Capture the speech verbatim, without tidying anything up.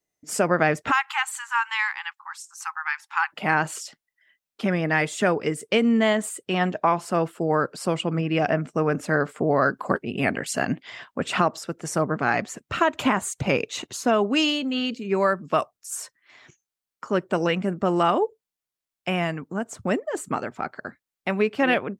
Sober Vibes Podcast is on there. And of course, the Sober Vibes Podcast, Kimmy and I show is in this, and also for social media influencer for Courtney Anderson, which helps with the Sober Vibes podcast page. So we need your votes. Click the link below and let's win this motherfucker. And we can